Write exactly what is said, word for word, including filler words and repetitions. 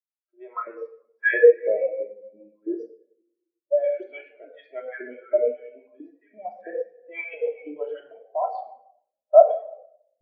ver mais sérias com o inglês. É, justamente por isso, né, que eu muito de inglês, tem uma série que tem um linguajar tão fácil, sabe?